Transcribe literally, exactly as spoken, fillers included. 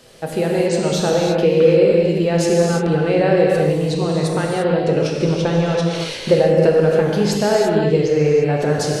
Nos saben que Lidia ha sido una pionera del feminismo en España durante los últimos años de la dictadura franquista y desde la transición